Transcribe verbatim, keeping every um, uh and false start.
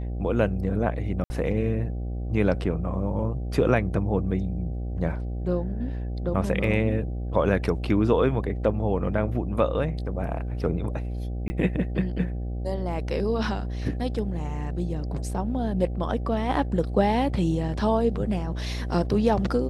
mỗi lần nhớ lại thì nó sẽ như là kiểu nó chữa lành tâm hồn mình nhỉ. Đúng, đúng Nó rồi, sẽ đúng. gọi là kiểu cứu rỗi một cái tâm hồn nó đang vụn vỡ ấy các bạn, kiểu như vậy. Ừ, ừ. Nên là kiểu ờ, nói chung là bây giờ cuộc sống ờ, mệt mỏi quá, áp lực quá thì ờ, thôi bữa nào ờ, tụi dòng cứ